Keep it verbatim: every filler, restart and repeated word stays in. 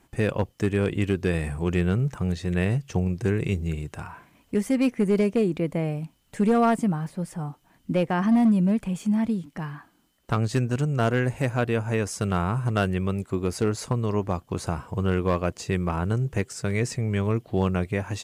앞에 엎드려 이르되 우리는 당신의 종들이니이다. 요셉이 그들에게 이르되 두려워하지 마소서. 내가 하나님을 대신하리이까. 당신들은 나를 해하려 하였으나 하나님은 그것을 선으로 바꾸사 오늘과 같이 많은 백성의 생명을 구원하게 하시